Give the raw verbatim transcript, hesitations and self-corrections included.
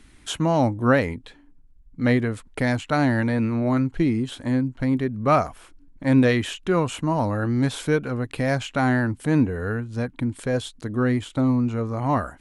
small grate made of cast iron in one piece and painted buff, and a still smaller misfit of a cast iron fender that confessed the gray stones of the hearth.